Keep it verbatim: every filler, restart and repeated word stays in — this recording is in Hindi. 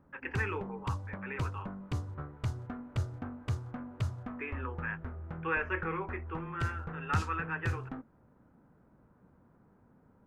कितने लोग हो वहाँ पे पहले बताओ? तीन लोग हैं। तो ऐसा करो कि तुम लाल वाला गाजर होता